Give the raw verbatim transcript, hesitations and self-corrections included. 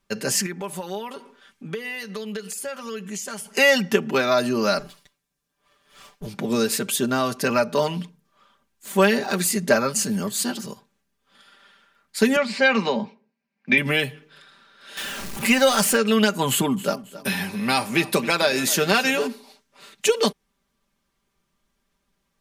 Así que por favor, ve donde el cerdo y quizás él te pueda ayudar. Un poco decepcionado este ratón fue a visitar al señor cerdo. Señor cerdo, dime, quiero hacerle una consulta. ¿Me has visto cara de diccionario? Yo no